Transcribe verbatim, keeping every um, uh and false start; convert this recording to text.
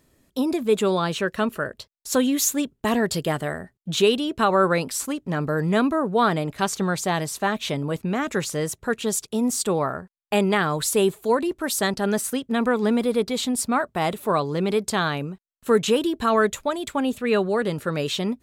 Individualize your comfort so you sleep better together. J D Power ranks Sleep Number number one in customer satisfaction with mattresses purchased in-store. And now save forty percent on the Sleep Number Limited Edition Smart Bed for a limited time. For J D Power twenty twenty-three award information,